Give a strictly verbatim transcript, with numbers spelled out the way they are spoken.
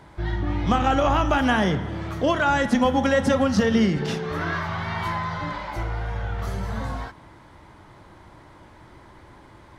Mara lo hamba naye uright ngoba ukulethe kunjelikhe.